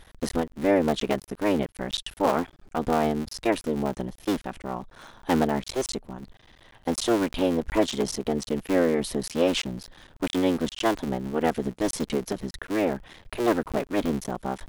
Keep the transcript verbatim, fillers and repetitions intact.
This went very much against the grain at first, for, although I am scarcely more than a thief after all, I am an artistic one, and still retain the prejudice against inferior associations, which an English gentleman, whatever the vicissitudes of his career, can never quite rid himself of.